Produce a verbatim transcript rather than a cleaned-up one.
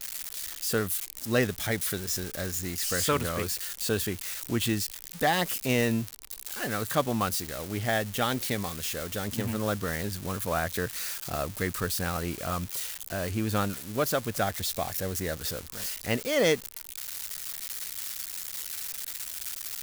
sort of lay the pipe for this, as, as the expression so goes, speak. so to speak, which is back in, I don't know, a couple months ago, we had John Kim on the show. John Kim mm-hmm. from The Librarians, wonderful actor, uh, great personality. Um, uh, he was on What's Up with Doctor Spock. That was the episode. Right. And in it,